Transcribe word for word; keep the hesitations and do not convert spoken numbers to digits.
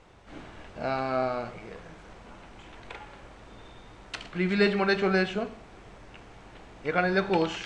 privilege মোডে চলে এসো, এখানে লেখো